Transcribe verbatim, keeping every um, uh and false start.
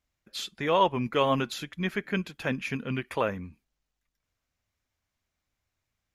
The album garnered significant attention and acclaim.